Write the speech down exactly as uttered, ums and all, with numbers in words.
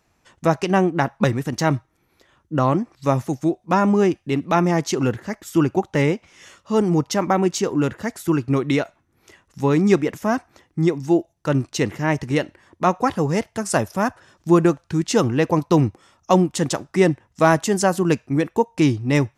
và kỹ năng đạt bảy mươi phần trăm. Đón và phục vụ ba mươi đến ba mươi hai triệu lượt khách du lịch quốc tế, hơn một trăm ba mươi triệu lượt khách du lịch nội địa. Với nhiều biện pháp, nhiệm vụ cần triển khai thực hiện, bao quát hầu hết các giải pháp vừa được Thứ trưởng Lê Quang Tùng, ông Trần Trọng Kiên và chuyên gia du lịch Nguyễn Quốc Kỳ nêu.